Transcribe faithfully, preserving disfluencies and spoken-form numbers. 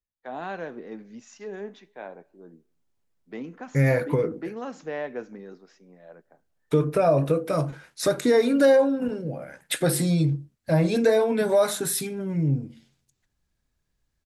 Cara, é viciante, cara, aquilo ali. Bem, cas- É, bem, co- bem Las Vegas mesmo, assim, era, cara. total, total. Só que ainda é um, tipo assim, ainda é um negócio assim,